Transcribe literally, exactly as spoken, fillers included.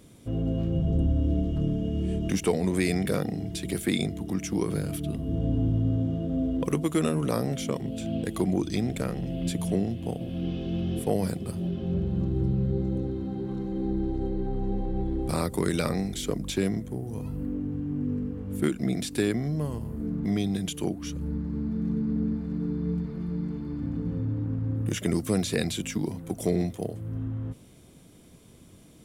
Du står nu ved indgangen til caféen på Kulturværftet. Og du begynder nu langsomt at gå mod indgangen til Kronborg foran dig. Bare gå i langsomt tempo og følg min stemme og mine instrukser. Du skal nu på en seancetur på Kronborg.